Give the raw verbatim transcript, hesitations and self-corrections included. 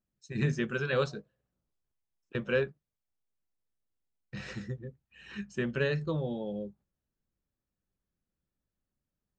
Sí, siempre es negocio. Siempre, siempre es como,